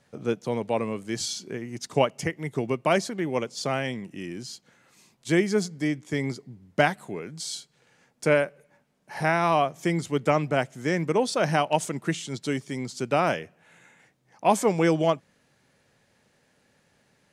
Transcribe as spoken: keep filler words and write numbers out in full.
that's on the bottom of this. It's quite technical, but basically what it's saying is Jesus did things backwards to how things were done back then, but also how often Christians do things today. Often we'll want